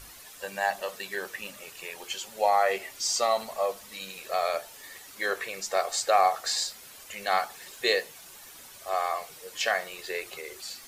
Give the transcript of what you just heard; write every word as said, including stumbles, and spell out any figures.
than that of the European A K, which is why some of the uh, European style stocks do not fit um, the Chinese A Ks.